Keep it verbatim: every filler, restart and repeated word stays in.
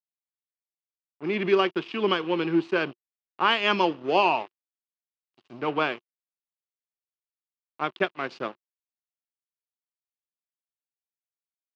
We need to be like the Shulamite woman who said, I am a wall. No way. I've kept myself.